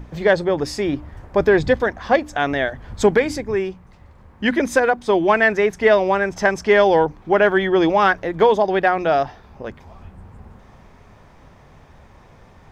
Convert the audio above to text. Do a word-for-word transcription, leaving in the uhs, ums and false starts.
if you guys will be able to see, but there's different heights on there. So basically, you can set up so one end's eight scale and one end's ten scale or whatever you really want. It goes all the way down to like